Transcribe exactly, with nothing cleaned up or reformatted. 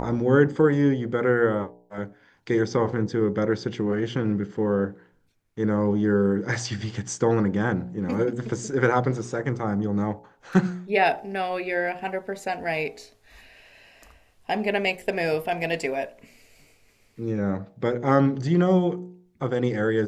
I'm worried for you. You better uh, get yourself into a better situation before, you know, your S U V gets stolen again. You know, if it's, if it happens a second time, you'll know. Yeah, no, you're one hundred percent right. I'm gonna make the move. I'm gonna do it. Yeah, but um, do you know of any areas